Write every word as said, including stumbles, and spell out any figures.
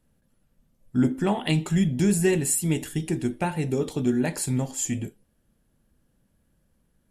Le plan inclut deux ailes symétriques de part et d'autre de l'axe nord-sud.